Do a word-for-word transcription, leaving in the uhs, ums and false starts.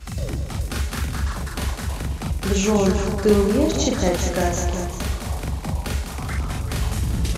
Джон, ты умеешь читать сказки?